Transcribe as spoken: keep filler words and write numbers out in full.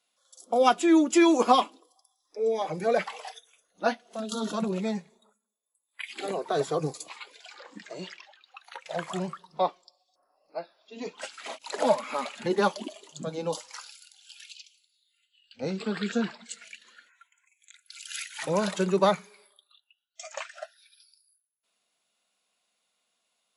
哇，巨物巨物哈！哇，很漂亮。来，放在这个小桶里面，刚好带小桶。哎，高空啊，来进去。哇哈，黑鲷放进入。哎，这是这里。哇，珍珠斑。